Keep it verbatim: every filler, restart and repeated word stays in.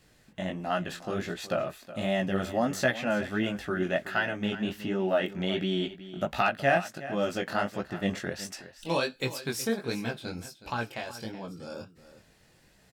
and non-disclosure stuff. And there was one section I was reading through that kind of made me feel like maybe the podcast was a conflict of interest. Well, it, it specifically mentions podcast in one of the